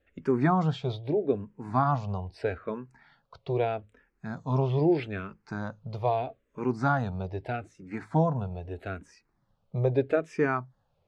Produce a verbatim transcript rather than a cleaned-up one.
I to wiąże się z drugą ważną cechą, która rozróżnia te dwa rodzaje medytacji, dwie formy medytacji. Medytacja